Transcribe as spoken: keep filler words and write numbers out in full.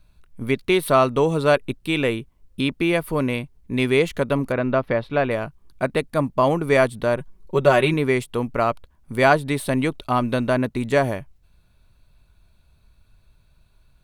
ਵਿੱਤੀ ਸਾਲ ਦੋ ਹਜ਼ਾਰ ਇੱਕੀ ਲਈ ਈ ਪੀ ਐੱਫ ਓ ਨੇ ਨਿਵੇਸ਼ ਖ਼ਤਮ ਕਰਨ ਦਾ ਫੈਸਲਾ ਲਿਆ ਅਤੇ ਕੰਪਾਊਂਡ ਵਿਆਜ ਦਰ ਉਧਾਰੀ ਨਿਵੇਸ਼ ਤੋਂ ਪ੍ਰਾਪਤ ਵਿਆਜ ਦੀ ਸੰਯੁਕਤ ਆਮਦਨ ਦਾ ਨਤੀਜਾ ਹੈ।